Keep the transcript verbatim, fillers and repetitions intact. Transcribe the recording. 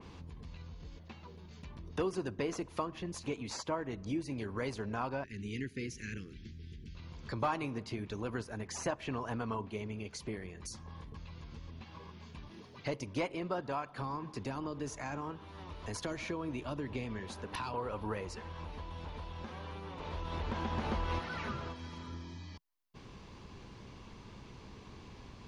Those are the basic functions to get you started using your Razer Naga and the Interface add-on. Combining the two delivers an exceptional M M O gaming experience. Head to get imba dot com to download this add-on and start showing the other gamers the power of Razer.